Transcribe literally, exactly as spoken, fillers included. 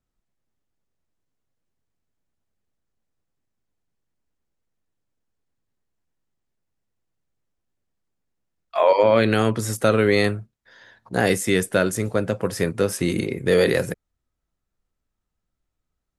Ay, no, pues está re bien. Ay, sí, está al cincuenta por ciento, sí deberías de.